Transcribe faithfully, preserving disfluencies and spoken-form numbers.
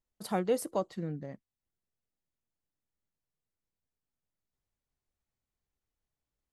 잘 됐을 것 같았는데.